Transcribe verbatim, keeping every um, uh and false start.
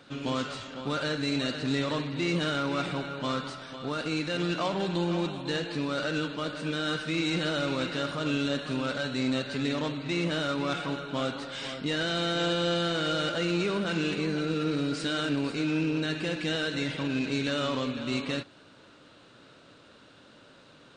وأذنت لربها وحقت وإذا الأرض مدت وألقت ما فيها وتخلت وأذنت لربها وحقت يا أيها الإنسان إنك كادح إلى ربك